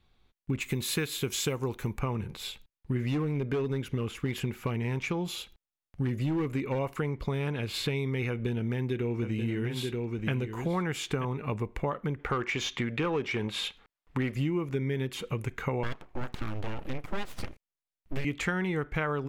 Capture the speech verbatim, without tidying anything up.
which consists of several components: reviewing the building's most recent financials, review of the offering plan as same may have been amended over the years, and the cornerstone of apartment purchase due diligence, review of the minutes of the co-op or condo in question. The attorney or paralegal